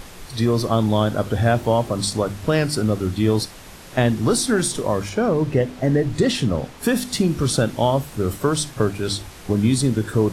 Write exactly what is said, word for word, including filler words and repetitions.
Deals online up to half off on select plants and other deals. And listeners to our show get an additional fifteen percent off their first purchase when using the code